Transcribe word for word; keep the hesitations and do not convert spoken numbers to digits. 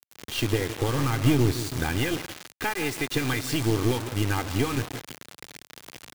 și de coronavirus, Daniel, care este cel mai sigur loc din avion